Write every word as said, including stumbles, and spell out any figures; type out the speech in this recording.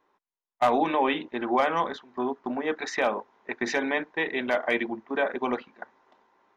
Aún hoy el guano es un producto muy apreciado, especialmente en la agricultura ecológica.